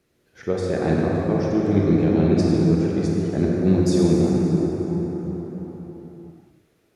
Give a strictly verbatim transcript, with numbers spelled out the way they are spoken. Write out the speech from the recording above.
Schloss er ein Fachbaustudium in Germanistik und schließlich eine Promotion an.